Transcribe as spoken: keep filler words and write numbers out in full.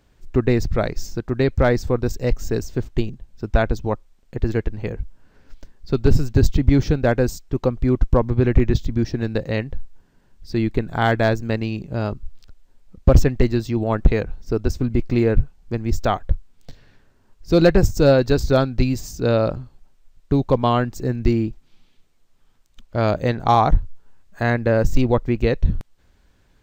today's price. So today price for this X is fifteen. So that is what it is written here. So this is distribution, that is to compute probability distribution in the end. So you can add as many uh, percentages you want here. So this will be clear when we start. So let us uh, just run these uh, two commands in the uh, in R and uh, see what we get.